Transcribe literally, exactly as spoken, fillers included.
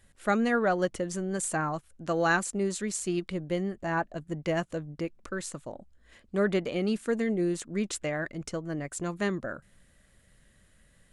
From their relatives in the South, the last news received had been that of the death of Dick Percival, nor did any further news reach there until the next November.